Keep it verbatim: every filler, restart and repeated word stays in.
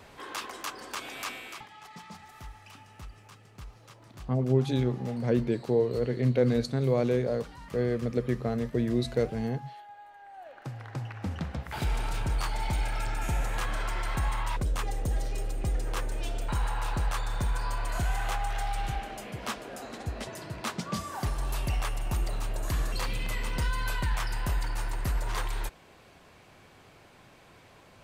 हाँ, वो चीज़ भाई देखो, अगर इंटरनेशनल वाले अ, पे मतलब कि गाने को यूज़ कर रहे हैं।